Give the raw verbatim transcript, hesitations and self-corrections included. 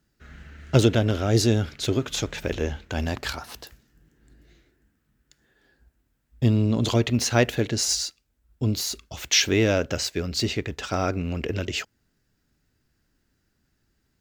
Also deine Reise zurück zur Quelle deiner Kraft. In unserer heutigen Zeit fällt es uns oft schwer, dass wir uns sicher getragen und innerlich